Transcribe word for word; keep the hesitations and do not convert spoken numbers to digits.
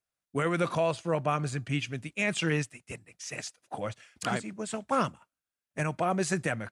Where were the calls for Obama's impeachment? The answer is they didn't exist, of course, because right. he was Obama. And Obama's a Democrat.